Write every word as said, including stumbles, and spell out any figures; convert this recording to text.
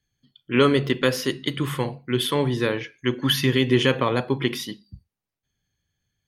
L'homme était passé étouffant, le sang au visage, le cou serré déjà par l'apoplexie.